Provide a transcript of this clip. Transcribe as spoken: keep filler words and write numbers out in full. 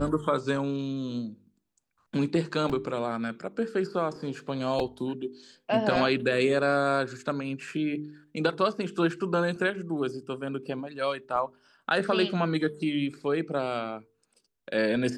tentando fazer um, um intercâmbio para lá, né? Para aperfeiçoar, assim, espanhol, tudo. Então, a Aham. ideia era justamente... Ainda tô, assim, estou estudando entre as duas e tô vendo o que é melhor e tal. Aí falei com uma Sim. amiga que foi para... É, nesse